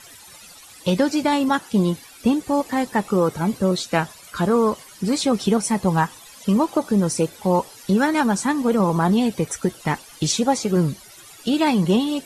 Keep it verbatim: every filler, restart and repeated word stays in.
江戸時代末期に天保改革を担当した家老、図書広里が、肥後国の石工、岩永三五郎を招いて作った石橋群。以来現役